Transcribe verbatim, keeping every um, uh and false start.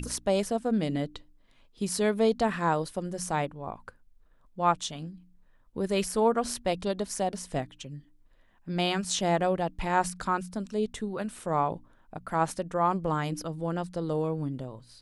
the space of a minute, he surveyed the house from the sidewalk, watching, with a sort of speculative satisfaction, a man's shadow that passed constantly to and fro across the drawn blinds of one of the lower windows.